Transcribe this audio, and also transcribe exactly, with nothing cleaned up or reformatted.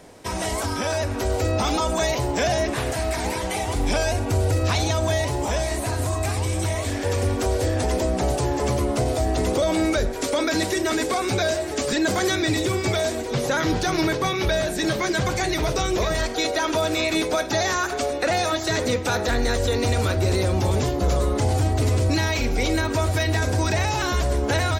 Zinafanya mini jumbe, samtamu mepombe, zinafanya paka ni wagonge. Oya kitambo nilipotea, leo shajipata niache nini magere ya moyo. Na hivi navopenda kurea, leo